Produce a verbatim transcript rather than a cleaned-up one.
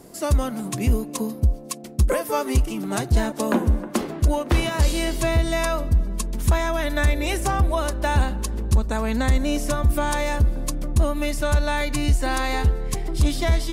Someone who be okay. Pray for me in my chapel. Will be a ye fellow. Fire when I need some water. Water when I need some fire. Oh, me so like desire. She says she